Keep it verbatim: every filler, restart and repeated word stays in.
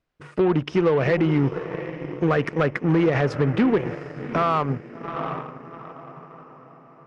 forty kilo ahead of you, like like Leah has been doing. Um,